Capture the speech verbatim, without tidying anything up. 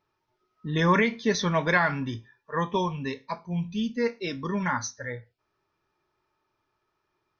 Le orecchie sono grandi, rotonde, appuntite e brunastre.